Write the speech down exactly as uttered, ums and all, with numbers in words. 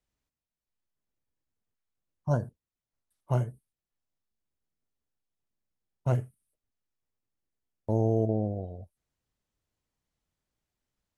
はい。はい。はい。おー。